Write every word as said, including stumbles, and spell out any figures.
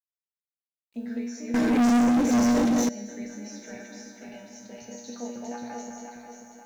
Increasing increasing stress against statistical attacks.